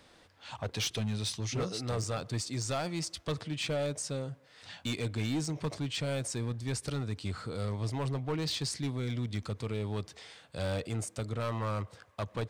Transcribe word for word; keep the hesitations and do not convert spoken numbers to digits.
А ты что, не заслужил? На, на, то есть и зависть подключается, и эгоизм подключается, и вот две стороны таких. Возможно, более счастливые люди, которые вот э, инстаграма апатии,